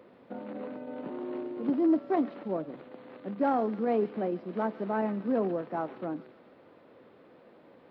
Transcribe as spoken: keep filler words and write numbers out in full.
It was in the French Quarter, a dull, gray place with lots of iron grill work out front.